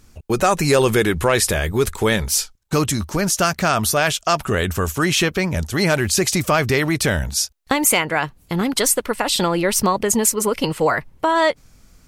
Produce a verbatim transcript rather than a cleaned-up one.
without the elevated price tag with Quince. Go to quince.com slash upgrade for free shipping and three sixty-five day returns. I'm Sandra, and I'm just the professional your small business was looking for. But